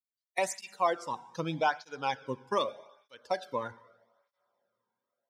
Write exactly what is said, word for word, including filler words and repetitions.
S D card slot coming back to the MacBook Pro, but Touch Bar.